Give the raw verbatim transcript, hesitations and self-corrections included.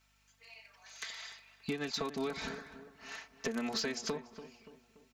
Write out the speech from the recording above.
Y en el software tenemos esto,